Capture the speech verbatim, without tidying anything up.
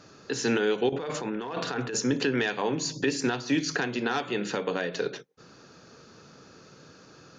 ist in Europa vom Nordrand des Mittelmeerraums bis nach Südskandinavien verbreitet.